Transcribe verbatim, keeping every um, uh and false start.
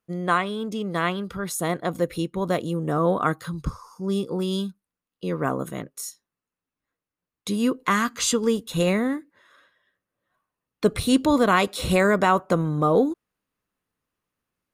ninety-nine percent of the people that you know are completely irrelevant. Do you actually care? The people that I care about the most